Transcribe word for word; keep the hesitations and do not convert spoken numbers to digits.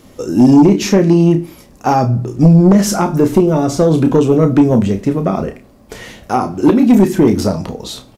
literally uh, mess up the thing ourselves because we're not being objective about it. Uh, let me give you three examples.